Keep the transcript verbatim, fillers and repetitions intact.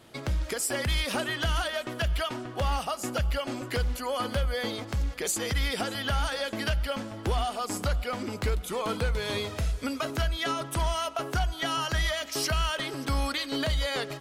كسيري هر لا يقدكم وهصدكم كتولوي كسيري هر لا يقدكم وهصدكم كتولوي من بثنيا تو بثنيا ليك شارين دورين ليك